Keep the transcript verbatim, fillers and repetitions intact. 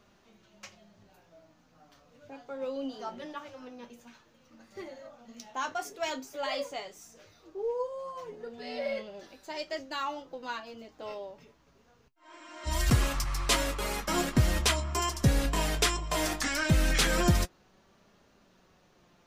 Pepperoni. Gabi, laki naman niya isa. Tapos twelve slices. Woo! Lupit! Mm, excited na akong kumain nito.